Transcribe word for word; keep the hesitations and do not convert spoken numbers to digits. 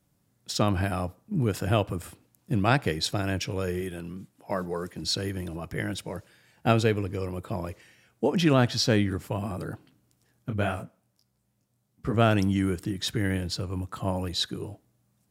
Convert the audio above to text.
somehow, with the help of, in my case, financial aid and hard work and saving on my parents' part, I was able to go to Macaulay. What would you like to say to your father about providing you with the experience of a Macaulay school?